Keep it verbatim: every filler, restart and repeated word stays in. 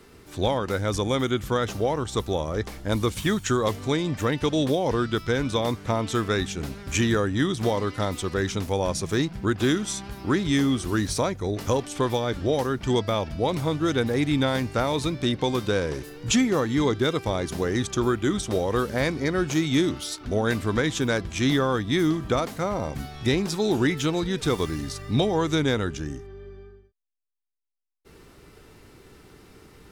Florida has a limited fresh water supply, and the future of clean, drinkable water depends on conservation. G R U's water conservation philosophy, reduce, reuse, recycle, helps provide water to about one hundred eighty-nine thousand people a day. G R U identifies ways to reduce water and energy use. More information at G R U dot com. Gainesville Regional Utilities, more than energy.